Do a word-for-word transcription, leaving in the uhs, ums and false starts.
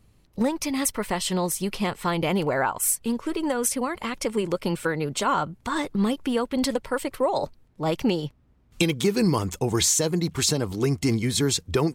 LinkedIn has professionals you can't find anywhere else, including those who aren't actively looking for a new job, but might be open to the perfect role, like me. In a given month, over seventy percent of LinkedIn users don't